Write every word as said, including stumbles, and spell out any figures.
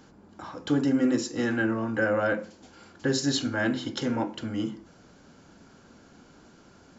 twenty minutes in and around there, right, there's this man, he came up to me.